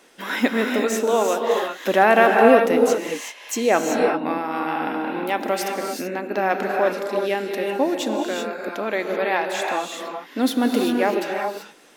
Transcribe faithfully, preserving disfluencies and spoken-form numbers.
этого слова, проработать тему. У меня просто иногда приходят клиенты в коучинг, которые говорят, что, ну смотри, я вот